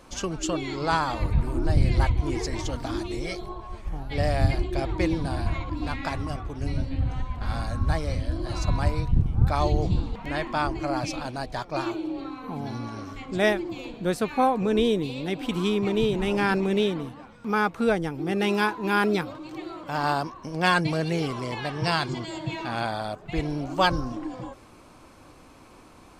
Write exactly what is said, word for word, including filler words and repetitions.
ชุมชนลาวอยู่ในรัฐมิสซิสซิปปีนี้และก็เป็นนักการเมืองผู้หนึ่งในสมัยเก่าในปางพระราชอาณาจักรลาวและโดยเฉพาะมื้อนี้นี่ในพิธีมื้อนี้ในงานมื้อนี้นี่มาเพื่อหยังแม่นในงานหยังอ่างานมื้อนี้นี่เป็นงานอ่าเป็นวัน